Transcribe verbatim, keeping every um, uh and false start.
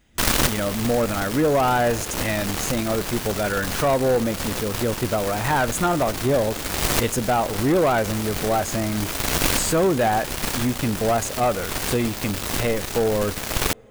you know, more than I realized, and seeing other people that are in trouble makes me feel guilty about what I have. It's not about guilt. It's about realizing your blessing so that you can bless others, so you can pay it forward